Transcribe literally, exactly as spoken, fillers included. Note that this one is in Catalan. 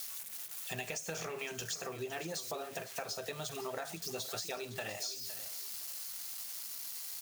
En aquestes reunions extraordinàries poden tractar-se temes monogràfics d'especial interès.